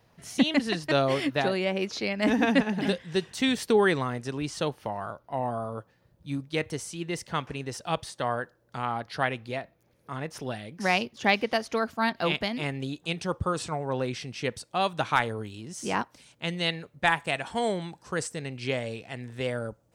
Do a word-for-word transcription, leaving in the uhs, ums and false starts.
It seems as though that Julia hates Shannon. the, the two storylines, at least so far, are you get to see this company, this upstart, uh, try to get on its legs. Right. Try to get that storefront open. And, and the interpersonal relationships of the hirees. Yeah. And then back at home, Kristen and Jay and their